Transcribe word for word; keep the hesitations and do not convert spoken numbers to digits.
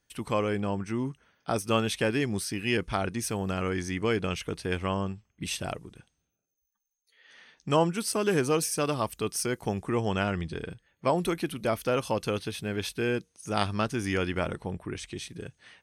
تو کارهای نامجو از دانشکده موسیقی پردیس هنرهای زیبای دانشگاه تهران بیشتر بوده. نامجو سال هزار و سیصد و هفتاد و سه کنکور هنر میده و اونطور که تو دفتر خاطراتش نوشته زحمت زیادی برای کنکورش کشیده